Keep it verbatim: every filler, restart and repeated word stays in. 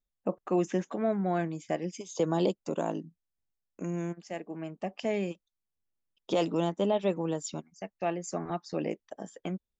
Lo que busca es como modernizar el sistema electoral. Mm, se argumenta que, que algunas de las regulaciones actuales son obsoletas.